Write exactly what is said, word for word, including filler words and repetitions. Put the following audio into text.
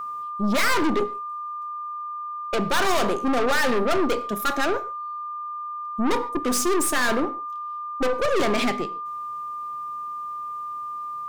yaadude e baroɗe ina waawi wonde to fatal nokku to Siin Saalum ɗo kulle nehete